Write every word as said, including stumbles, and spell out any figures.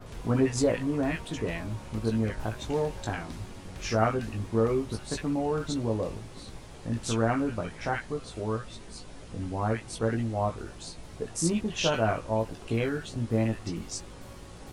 when as yet New Amsterdam was a mere pastoral town, shrouded in groves of sycamores and willows, and surrounded by trackless forests and wide-spreading waters that seemed to shut out all the cares and vanities